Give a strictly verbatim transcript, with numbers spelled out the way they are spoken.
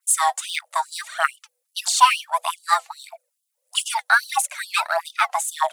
saw to your volume heart and share it with a loved one. You can always comment on the episode